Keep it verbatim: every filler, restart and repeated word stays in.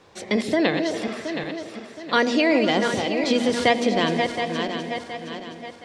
and sinners. On hearing this, Jesus said to them,